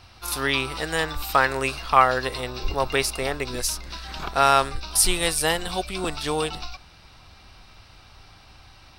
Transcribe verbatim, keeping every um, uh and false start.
three, and then finally hard, and well, basically ending this. Um, see you guys then. Hope you enjoyed.